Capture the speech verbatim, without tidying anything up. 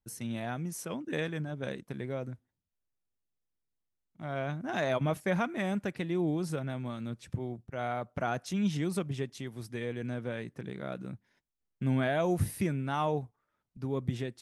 Assim, é a missão dele, né, velho? Tá ligado? É, não, é uma ferramenta que ele usa, né, mano? Tipo, pra, pra atingir os objetivos dele, né, velho? Tá ligado? Não é o final do objetivo.